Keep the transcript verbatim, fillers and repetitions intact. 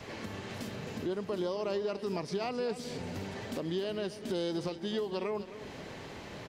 Viene un peleador ahí de artes marciales. También este, de Saltillo, Guerrero